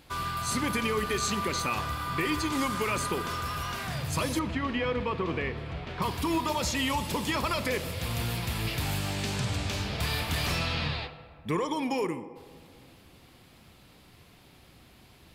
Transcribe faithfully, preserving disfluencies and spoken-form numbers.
全てにおいて進化したレイジングブラスト。最上級リアルバトルで格闘魂を解き放て。ドラゴンボール